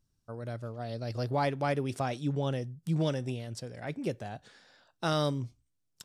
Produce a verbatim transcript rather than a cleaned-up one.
or whatever, right? Like, like why, why do we fight? You wanted, you wanted the answer there. I can get that. Um,